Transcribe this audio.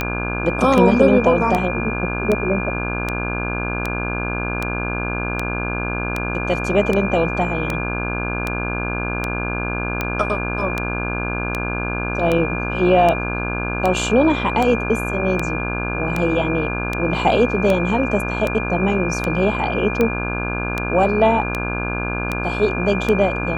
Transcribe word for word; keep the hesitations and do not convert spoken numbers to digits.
اه للتقييمات اللي والنبي انت برضه قلتها، عندك. بالترتيبات اللي انت بالترتيبات اللي انت قلتها يعني. اه طيب هي برشلونة حققت ايه السنة دي؟ وهي يعني واللي حققته ده يعني هل تستحق التميز في اللي هي حققته، ولا التحقيق ده كده يعني